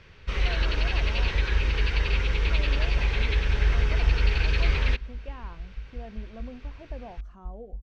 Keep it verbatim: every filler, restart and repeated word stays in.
ทุกอย่างทีละนิดแล้วมึงก็ให้ไปบอกเขา